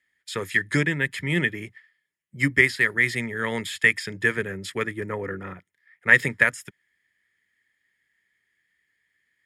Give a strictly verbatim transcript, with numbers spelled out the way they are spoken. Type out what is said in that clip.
So if you're good in a community, you basically are raising your own stakes and dividends, whether you know it or not. And I think that's the